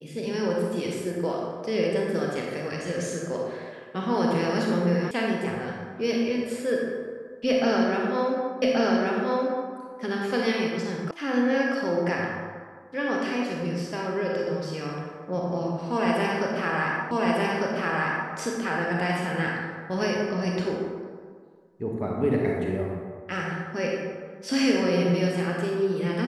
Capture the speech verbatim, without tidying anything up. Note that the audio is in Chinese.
也是因为我自己也试过，就有一阵子我减肥，我也是有试过，然后我觉得为什么没有用？像你讲的，越越吃越饿，然后越饿，然后可能分量也不是很够，它的那个口感让我太久没有吃到热的东西哦。我我后来再喝它啦，后来再喝它啦，吃它那个代餐啦，我会我会吐，有反胃的感觉哦。啊，会，所以我也没有想要建议你啦。